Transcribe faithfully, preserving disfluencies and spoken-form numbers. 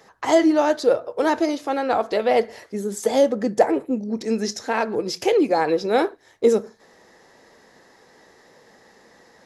all die Leute, unabhängig voneinander auf der Welt, dieses selbe Gedankengut in sich tragen und ich kenne die gar nicht, ne? Ich so,